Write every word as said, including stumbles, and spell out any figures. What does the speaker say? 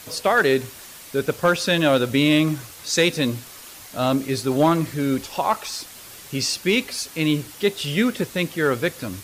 started that the person or the being, Satan, um, is the one who talks, he speaks, and he gets you to think you're a victim.